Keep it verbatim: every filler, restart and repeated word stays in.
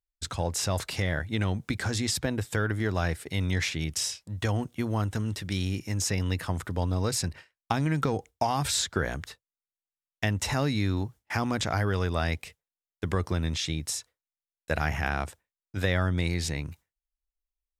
It's called self-care. You know, because you spend a third of your life in your sheets, don't you want them to be insanely comfortable? Now listen, I'm going to go off script and tell you how much I really like the Brooklinen sheets that I have. They are amazing.